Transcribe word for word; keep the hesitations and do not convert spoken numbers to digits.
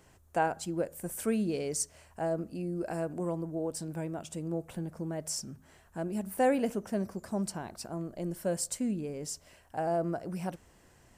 that you worked for three years, um, you uh, were on the wards and very much doing more clinical medicine. Um, you had very little clinical contact um, in the first two years. Um, we had